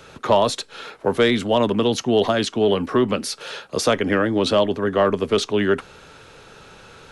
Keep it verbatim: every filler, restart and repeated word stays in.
cost for phase one of the middle school, high school improvements. A second hearing was held with regard to the fiscal year